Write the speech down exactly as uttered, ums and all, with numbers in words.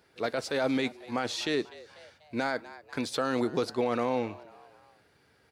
Like I say, I make my shit not concerned with what's going on